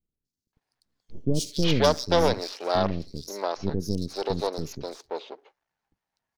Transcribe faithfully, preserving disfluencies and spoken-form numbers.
Świat pełen jest lat i masek, zrodzonych w ten sposób.